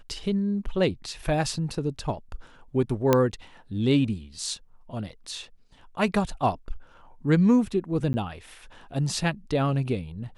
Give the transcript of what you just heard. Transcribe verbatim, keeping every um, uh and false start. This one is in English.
tin plate fastened to the top with the word "Ladies" on it. I got up, removed it with a knife, and sat down again,